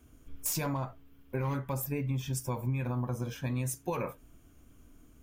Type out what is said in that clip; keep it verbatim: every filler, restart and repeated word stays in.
Тема «Роль посредничества в мирном разрешении споров».